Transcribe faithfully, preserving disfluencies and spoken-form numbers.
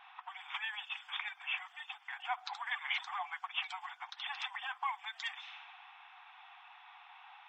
Удовлетворите следующего митинга. Я уверен, что главная причина в этом. Если бы я был на месте...